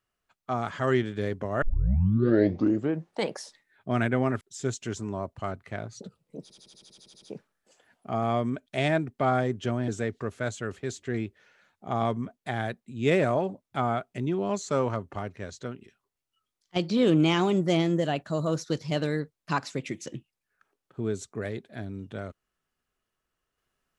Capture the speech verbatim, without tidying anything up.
Uh, how are you today, Barb? David. Thanks. Oh, and I don't want a Sisters-in-Law podcast. Thank you. Um, and by Joanne is a professor of history um, at Yale. Uh, and you also have a podcast, don't you? I do, now and then, that I co-host with Heather Cox Richardson. Who is great. And uh,